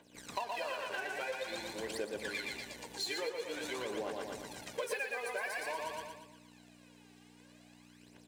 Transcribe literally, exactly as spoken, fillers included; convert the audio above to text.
Call Gallup nine five two, four seven three, zero two zero one. What's in it, girls basketball?